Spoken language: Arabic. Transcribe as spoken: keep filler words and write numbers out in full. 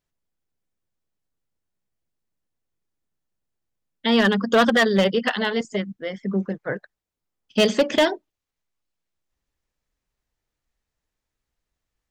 ايوه، انا كنت واخده الديتا اناليسيس في جوجل برضه. هي الفكره.